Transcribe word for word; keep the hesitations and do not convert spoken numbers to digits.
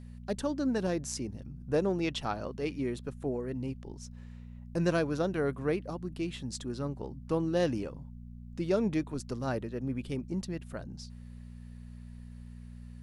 I told him that I had seen him, then only a child, eight years before in Naples, and that I was under great obligations to his uncle, Don Lelio. The young duke was delighted, and we became intimate friends.